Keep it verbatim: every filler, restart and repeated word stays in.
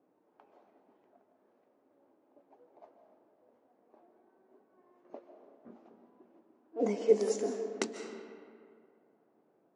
देखिए दोस्तों,